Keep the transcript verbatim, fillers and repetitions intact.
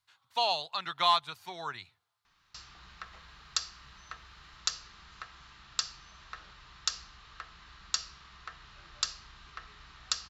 fall under God's authority.